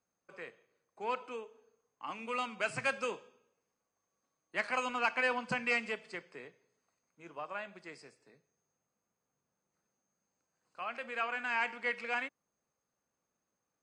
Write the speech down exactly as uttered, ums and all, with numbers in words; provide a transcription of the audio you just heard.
court అంగుళం బెసగద్దు, ఎక్కడదున్నది అక్కడే ఉంచండి అని చెప్పి చెప్తే మీరు బదలాయింపు చేసేస్తే, కాబట్టి మీరు ఎవరైనా అడ్వకేట్లు కానీ